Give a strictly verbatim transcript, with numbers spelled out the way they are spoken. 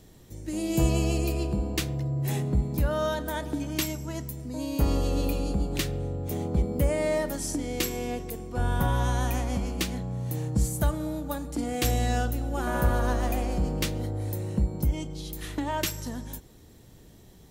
B, you're not here with me. You never said goodbye. Someone tell me why did you have to